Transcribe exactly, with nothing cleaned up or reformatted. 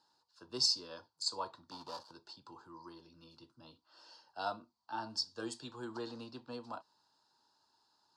for this year so I can be there for the people who really needed me. Um, and those people who really needed me, my